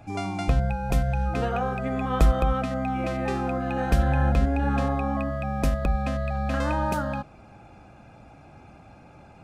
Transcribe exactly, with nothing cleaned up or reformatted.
Love you more than you will ever know.